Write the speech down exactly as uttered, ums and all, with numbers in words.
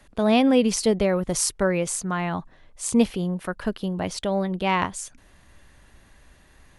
The landlady stood there with a spurious smile, sniffing for cooking by stolen gas.